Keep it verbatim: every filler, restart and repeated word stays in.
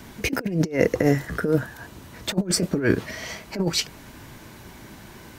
핑크는 이제 그 저골세포를 회복시키